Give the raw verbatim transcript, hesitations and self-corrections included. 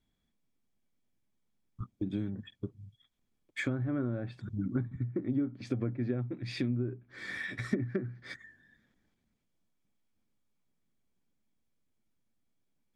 Üzüldüm. Şu an hemen araştırıyorum. Yok işte bakacağım şimdi.